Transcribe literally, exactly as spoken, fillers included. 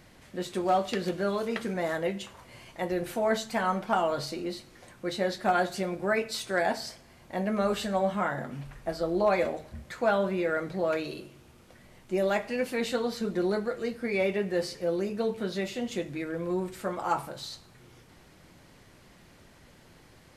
Mister Welch's ability to manage and enforce town policies, which has caused him great stress and emotional harm as a loyal twelve-year employee. The elected officials who deliberately created this illegal position should be removed from office.